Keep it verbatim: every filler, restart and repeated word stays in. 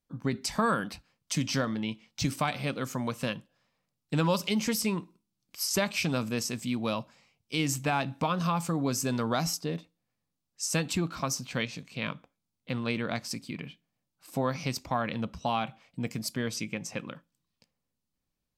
returned to Germany to fight Hitler from within. And the most interesting section of this, if you will, is that Bonhoeffer was then arrested, sent to a concentration camp, and later executed for his part in the plot in the conspiracy against Hitler.